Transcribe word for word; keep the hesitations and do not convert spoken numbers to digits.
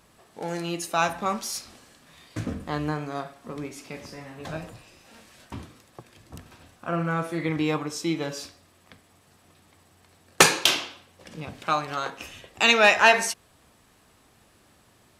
only needs five pumps, and then the release kicks in anyway. I don't know if you're going to be able to see this. Yeah, probably not. Anyway, I have a